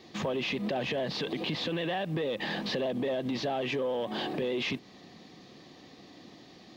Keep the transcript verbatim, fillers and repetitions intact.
fuori città, cioè chi suonerebbe sarebbe a disagio per i cittadini